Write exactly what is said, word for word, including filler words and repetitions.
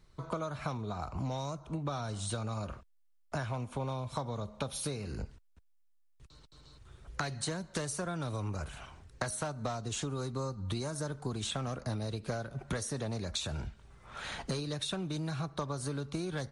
সকলৰ হামলা মত বাইশ জনৰ। এখন ফোনো খবৰত তফসিল। আজি তেসরা নভেম্বর এসাদ বাদ শুরু হইব দুই হাজার কুড়ি সনের আমেরিকার প্রেসিডেন্ট ইলেকশন। এই ইলেকশন বিন্যাহত তবাজুলতি